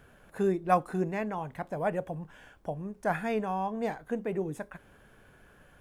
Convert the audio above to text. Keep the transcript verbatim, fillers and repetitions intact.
คือเราคืนแน่นอนครับแต่ว่าเดี๋ยวผมผมจะให้น้องเนี่ยขึ้นไปดูสัก